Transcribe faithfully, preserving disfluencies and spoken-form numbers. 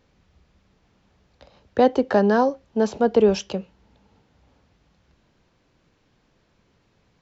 пятый канал на смотрешке